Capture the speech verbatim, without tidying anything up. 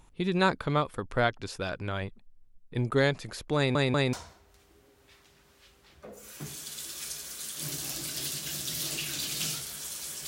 He did not come out for practice that night, and Grant explained.